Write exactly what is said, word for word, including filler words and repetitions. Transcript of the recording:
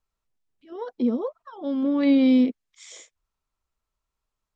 よ嫌な思い